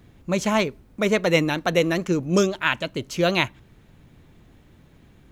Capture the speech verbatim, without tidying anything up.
ไม่ใช่ไม่ใช่ประเด็นนั้นประเด็นนั้นคือมึงอาจจะติดเชื้อไง